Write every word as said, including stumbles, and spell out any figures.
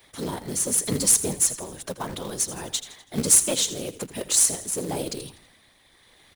Politeness is indispensable if the bundle is large, and especially if the purchaser is a lady.